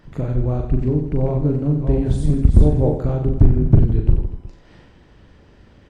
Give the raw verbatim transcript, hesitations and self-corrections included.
Cara, o ato de outorga não tenha sido provocado pelo empreendedor.